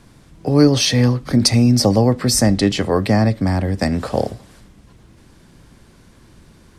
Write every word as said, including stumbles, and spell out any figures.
Oil shale contains a lower percentage of organic matter than coal.